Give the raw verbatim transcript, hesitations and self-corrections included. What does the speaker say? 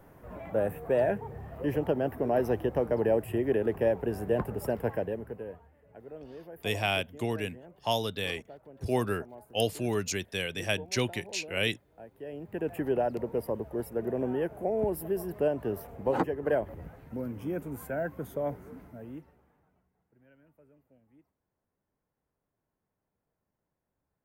da F P E. E juntamente com nós aqui está o Gabriel Tigre, ele que é presidente do Centro Acadêmico de Agronomia. They had Gordon, Holiday, Porter, all forwards right there. They had Jokic, right? Aqui é a interatividade do pessoal do curso de agronomia com os visitantes. Bom dia, Gabriel. Bom dia, tudo certo, pessoal? Aí.